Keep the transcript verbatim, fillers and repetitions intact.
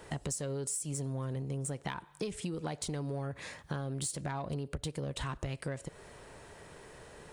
episodes, season one, and things like that. If you would like to know more um, just about any particular topic, or if the